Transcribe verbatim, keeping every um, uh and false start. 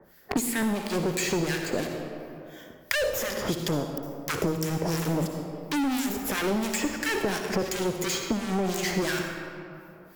Isamnek jogów przyjaciół. I to taką całkową. I mnie wcale nie przeszkadza, że ty jesteś inny niż ja.